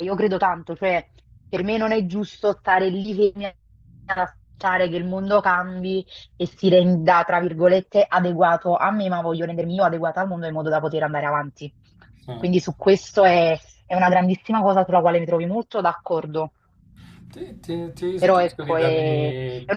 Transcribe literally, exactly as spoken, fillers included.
io credo tanto, cioè per me non è giusto stare lì fermi ad aspettare che il mondo cambi e si renda, tra virgolette, adeguato a me, ma voglio rendermi io adeguata al mondo in modo da poter andare avanti. Sì. Quindi su questo è, è una grandissima cosa sulla quale mi trovi molto d'accordo. Ti, ti, ti Però ecco, è, è